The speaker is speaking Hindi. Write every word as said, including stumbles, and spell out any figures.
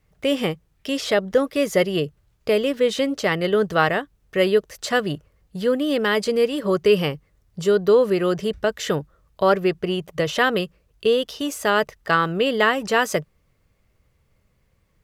ते हैं कि शब्दों के ज़रिए, टेलीविज़न चैनलों द्वारा, प्रयुक्त छवि, यूनीइमैजिनरी होते हैं, जो दो विरोधी पक्षों, और विपरीत दशा में, एक ही साथ काम में लाए जा सक